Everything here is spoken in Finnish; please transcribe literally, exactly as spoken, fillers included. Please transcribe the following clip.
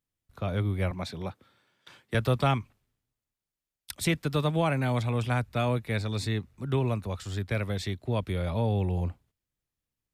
ökykermasilla. Ja tota, sitten tota vuorineuvos halusi lähettää oikein sellaisia dullantuoksuisia terveisiä Kuopioon ja Ouluun.